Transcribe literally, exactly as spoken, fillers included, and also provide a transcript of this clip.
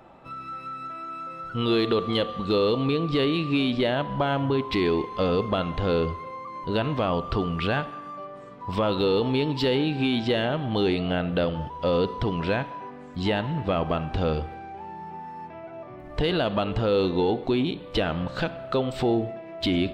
Người đột nhập gỡ miếng giấy ghi giá ba mươi triệu ở bàn thờ, gắn vào thùng rác, và gỡ miếng giấy ghi giá mười nghìn đồng ở thùng rác, dán vào bàn thờ. Thế là bàn thờ gỗ quý chạm khắc công phu, chỉ